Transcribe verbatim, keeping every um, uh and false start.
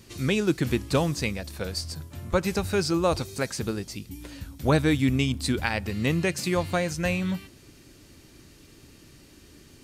may look a bit daunting at first, but it offers a lot of flexibility. Whether you need to add an index to your file's name,